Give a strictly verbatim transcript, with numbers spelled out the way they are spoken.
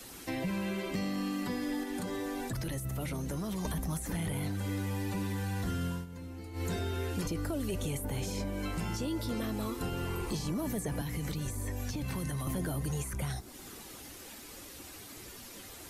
które stworzą domową atmosferę. Gdziekolwiek jesteś. Dzięki, mamo. Zimowe zapachy Breeze. Ciepło domowego ogniska.